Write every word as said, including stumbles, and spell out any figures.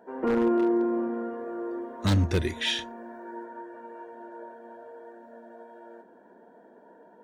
अंतरिक्ष।